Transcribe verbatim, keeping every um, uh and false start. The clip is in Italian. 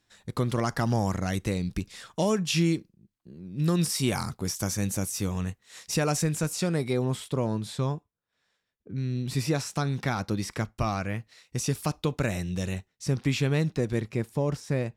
e contro la camorra ai tempi. Oggi non si ha questa sensazione, si ha la sensazione che uno stronzo mh, si sia stancato di scappare e si è fatto prendere semplicemente perché forse